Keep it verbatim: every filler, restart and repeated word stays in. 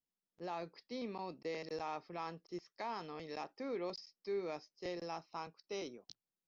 Laŭ kutimo de la franciskanoj la turo situas ĉe la sanktejo.